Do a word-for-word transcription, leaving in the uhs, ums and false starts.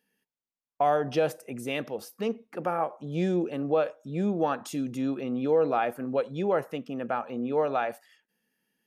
are just examples. Think about you and what you want to do in your life and what you are thinking about in your life.